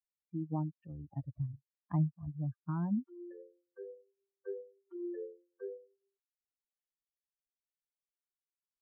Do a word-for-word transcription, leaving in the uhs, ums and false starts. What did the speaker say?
see one story at a time. I'm Fazia Khan.